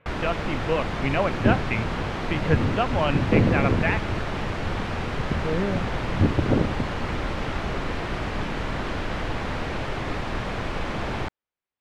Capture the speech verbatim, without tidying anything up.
Dusty book. We know it's dusty because someone takes out a vacuum. Oh, yeah.